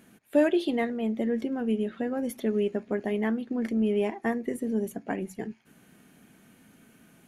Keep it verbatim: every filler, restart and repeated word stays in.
Fue originalmente el último videojuego distribuido por Dynamic Multimedia antes de su desaparición.